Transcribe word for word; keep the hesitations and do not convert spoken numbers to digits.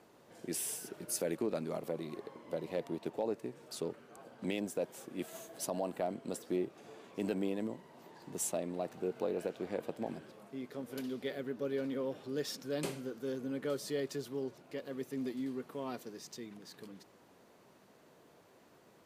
is it's very good, and we are very very happy with the quality. So means that if someone can, must be in the minimum, the same like the players that we have at the moment. Are you confident you'll get everybody on your list then, that the, the negotiators will get everything that you require for this team this coming